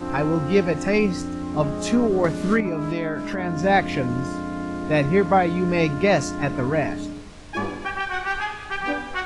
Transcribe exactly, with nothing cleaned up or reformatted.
I will give a taste of two or three of their transactions, that hereby you may guess at the rest.